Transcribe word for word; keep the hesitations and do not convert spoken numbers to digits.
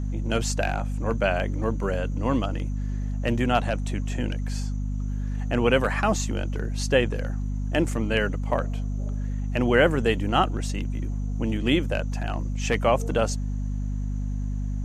no staff, nor bag, nor bread, nor money, and do not have two tunics. And whatever house you enter, stay there, and from there depart. And wherever they do not receive you, when you leave that town, shake off the dust